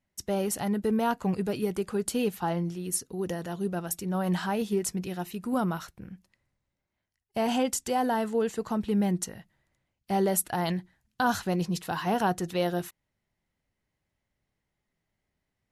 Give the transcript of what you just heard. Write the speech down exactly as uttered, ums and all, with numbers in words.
Space eine Bemerkung über ihr Dekolleté fallen ließ oder darüber, was die neuen High Heels mit ihrer Figur machten. Er hält derlei wohl für Komplimente. Er lässt ein »Ach, wenn ich nicht verheiratet wäre«